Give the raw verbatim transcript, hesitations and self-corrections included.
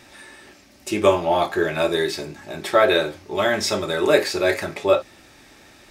T-Bone Walker and others and, and try to learn some of their licks that I can play.